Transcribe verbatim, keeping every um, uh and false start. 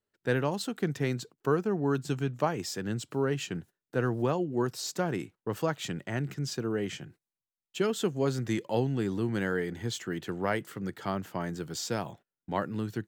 that it also contains further words of advice and inspiration that are well worth study, reflection, and consideration. Joseph wasn't the only luminary in history to write from the confines of a cell. Martin Luther